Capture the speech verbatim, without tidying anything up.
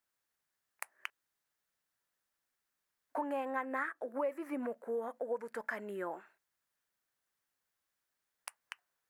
Kung'eng'ana gwĩ thithimũkwo gũthutũkanio.